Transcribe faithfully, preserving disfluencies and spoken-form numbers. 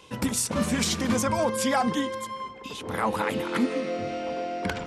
Diesen Fisch, den es im Ozean gibt. Ich brauche eine Angel.